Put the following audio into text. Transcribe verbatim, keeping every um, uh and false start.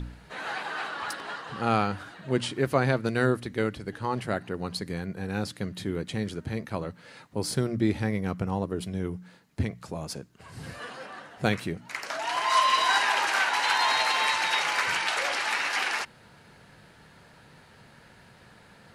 Uh, which, if I have the nerve to go to the contractor once again and ask him to uh, change the paint color, will soon be hanging up in Oliver's new pink closet. Thank you.